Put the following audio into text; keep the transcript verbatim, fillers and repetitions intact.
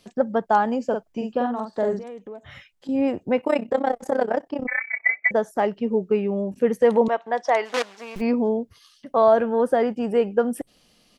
मतलब बता नहीं सकती क्या नॉस्टैल्जिया हिट हुआ कि मेरे को एकदम ऐसा लगा कि मैं दस साल की हो गई हूँ, फिर से वो मैं अपना चाइल्डहुड जी रही हूँ और वो सारी चीजें एकदम से